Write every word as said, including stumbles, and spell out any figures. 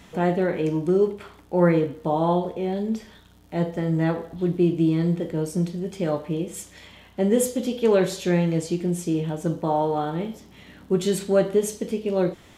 either a loop or a ball end, and then that would be the end that goes into the tailpiece. And this particular string, as you can see, has a ball on it, which is what this particular